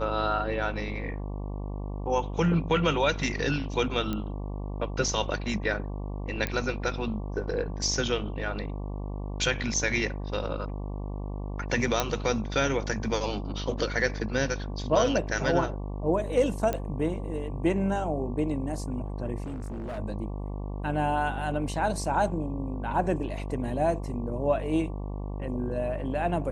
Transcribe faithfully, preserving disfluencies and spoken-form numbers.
فيعني هو كل كل ما الوقت يقل كل ما ال- ما بتصعب اكيد يعني، انك لازم تاخد ديسيجن يعني بشكل سريع، فمحتاج يبقى عندك رد فعل، ومحتاج تبقى محضر حاجات في دماغك تقدر بقول انك لك هو تعملها. هو ايه الفرق بي- بيننا وبين الناس المحترفين في اللعبة دي؟ انا انا مش عارف، ساعات من عدد الاحتمالات اللي هو ايه، اللي اللي انا